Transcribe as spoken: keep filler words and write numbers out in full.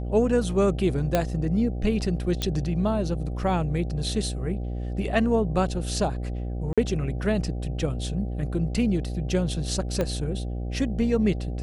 Orders were given that in the near patent which the demise of the crown made necessary, the annual butt of sack, originally granted to Johnson and continued to Johnson's successors, should be omitted.